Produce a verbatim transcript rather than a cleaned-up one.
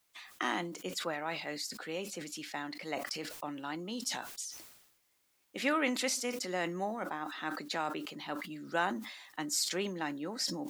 And it's where I host the Creativity Found Collective online meetups. If you're interested to learn more about how Kajabi can help you run and streamline your small